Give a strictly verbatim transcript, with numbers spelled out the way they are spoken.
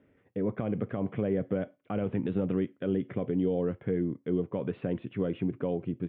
it will kind of become clear. But I don't think there's another elite club in Europe who, who have got the same situation with goalkeepers